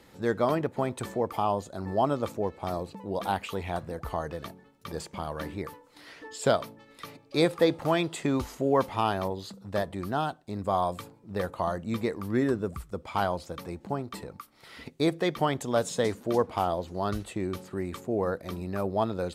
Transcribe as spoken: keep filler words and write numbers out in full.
They're going to point to four piles, and one of the four piles will actually have their card in it, this pile right here. So if they point to four piles that do not involve their card, you get rid of the, the piles that they point to. If they point to, let's say, four piles, one, two, three, four, and you know one of those